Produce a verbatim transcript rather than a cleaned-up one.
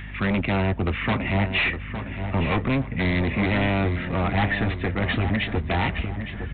for any kayak with a front hatch um, opening, and if you have uh, access to actually reach the back,